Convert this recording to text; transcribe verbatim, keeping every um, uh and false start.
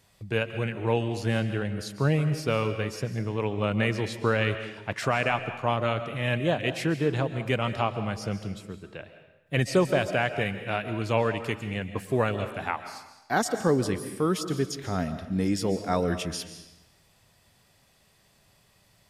a bit when it rolls in during the spring, so they sent me the little uh, nasal spray. I tried out the product, and yeah, it sure did help me get on top of my symptoms for the day. And it's so fast-acting, uh, it was already kicking in before I left the house. Astepro is a first-of-its-kind nasal allergy spray.